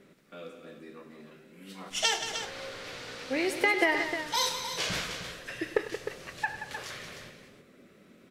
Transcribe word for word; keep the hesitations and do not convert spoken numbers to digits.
Where's Dada?